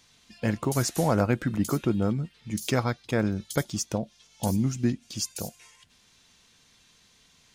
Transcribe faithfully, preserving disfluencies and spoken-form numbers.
Elle correspond à la république autonome du Karakalpakistan en Ouzbékistan.